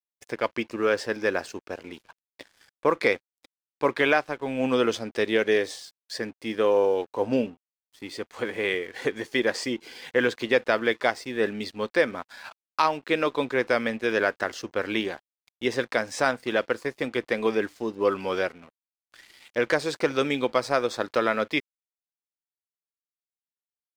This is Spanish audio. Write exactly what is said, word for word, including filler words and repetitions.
Este capítulo es el de la Superliga. ¿Por qué? Porque enlaza con uno de los anteriores sentido común, si se puede decir así, en los que ya te hablé casi del mismo tema, aunque no concretamente de la tal Superliga, y es el cansancio y la percepción que tengo del fútbol moderno. El caso es que el domingo pasado saltó la noticia